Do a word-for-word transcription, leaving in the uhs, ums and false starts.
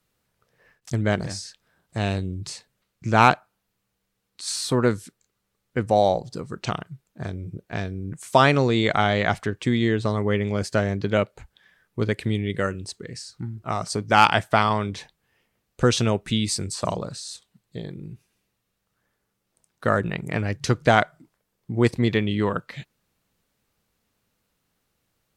in Venice. Yeah. And that sort of evolved over time. And and finally, I after two years on a waiting list, I ended up with a community garden space. Mm. Uh, so that I found personal peace and solace in gardening. And I took that with me to New York.